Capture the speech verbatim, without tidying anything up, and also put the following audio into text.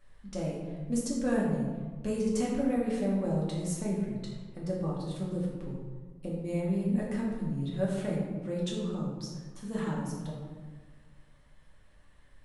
day, Mister Burnley bade a temporary farewell to his favourite and departed for Liverpool, and Marian accompanied her friend Rachel Holmes to the house of Doctor